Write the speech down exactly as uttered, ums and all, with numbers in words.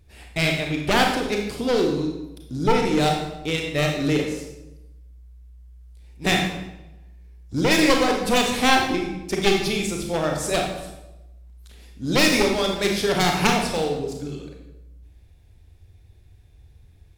And, and we got to include Lydia in that list. Now, Lydia wasn't just happy to get Jesus for herself. Lydia wanted to make sure her household was good.